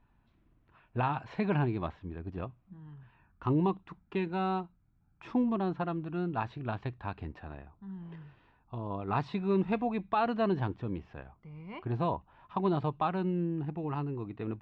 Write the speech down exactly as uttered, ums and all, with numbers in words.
라섹을 하는 게 맞습니다. 그죠? 음. 각막 두께가 충분한 사람들은 라식, 라섹 다 괜찮아요. 음. 어, 라식은 회복이 빠르다는 장점이 있어요. 네. 그래서 하고 나서 빠른 회복을 하는 거기 때문에